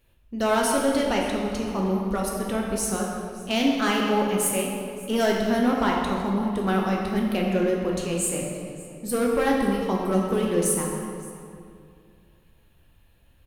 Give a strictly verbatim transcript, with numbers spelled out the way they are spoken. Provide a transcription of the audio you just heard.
দৰাচলতে পাঠ্যপুথিসমূহ প্ৰস্তুতৰ পিছত এন আই অ এছে এই অধ্যয়নৰ পাঠ্যসমূহ তোমাৰ অধ্যয়ন কেন্দ্ৰলৈ পঠিয়াইছে, য'ৰ পৰা তুমি সংগ্ৰহ কৰি লৈছা।